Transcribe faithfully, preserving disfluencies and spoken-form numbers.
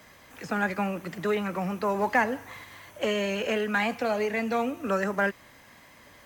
que son las que constituyen el conjunto vocal. Eh, el maestro David Rendón, lo dejo para el...